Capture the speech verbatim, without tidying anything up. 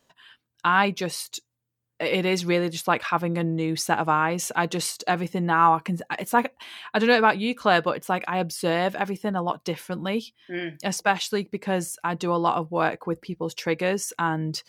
I just, it is really just like having a new set of eyes. I just, everything now I can, it's like, I don't know about you, Claire, but it's like I observe everything a lot differently, mm. especially because I do a lot of work with people's triggers, and